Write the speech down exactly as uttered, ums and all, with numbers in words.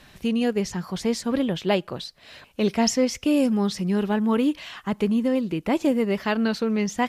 de San José sobre los laicos. El caso es que Monseñor Balmori ha tenido el detalle de dejarnos un mensaje